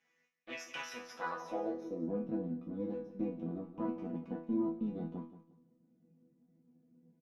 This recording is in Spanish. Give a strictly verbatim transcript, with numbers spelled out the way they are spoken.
Estas instalaciones se encuentran incluidas dentro del Parque Recreativo Iberá.